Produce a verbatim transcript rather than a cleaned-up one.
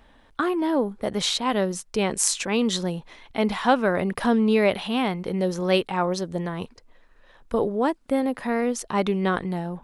I know that the shadows dance strangely and hover and come near at hand in those late hours of the night. But what then occurs I do not know.